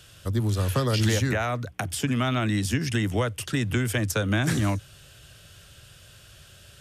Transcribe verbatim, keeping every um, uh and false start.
Regardez vos enfants dans je les, les yeux. Je les regarde absolument dans les yeux. Je les vois toutes les deux fins de semaine. Ils ont